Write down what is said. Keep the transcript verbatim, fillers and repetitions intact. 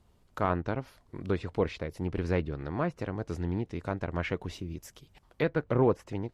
Канторов, до сих пор считается непревзойденным мастером, это знаменитый кантор Моше Кусевицкий. Это родственник